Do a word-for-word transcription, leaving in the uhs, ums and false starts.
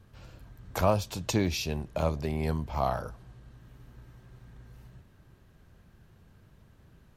Constitution of the empire.